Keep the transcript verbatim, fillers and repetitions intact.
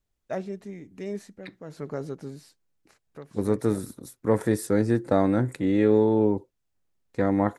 a gente tem essa preocupação com as outras As profissões, sabe? outras profissões e tal, né? Que o que a, ma-